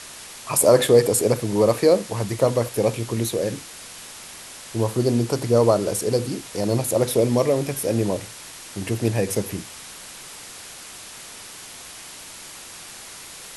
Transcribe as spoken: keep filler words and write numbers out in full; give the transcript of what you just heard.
هسألك شوية أسئلة في الجغرافيا وهديك أربع اختيارات لكل سؤال. المفروض إن أنت تجاوب على الأسئلة دي، يعني أنا هسألك سؤال مرة وأنت تسألني مرة ونشوف مين هيكسب فيه.